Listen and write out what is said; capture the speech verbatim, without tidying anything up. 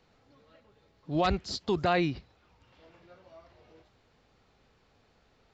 wants to die.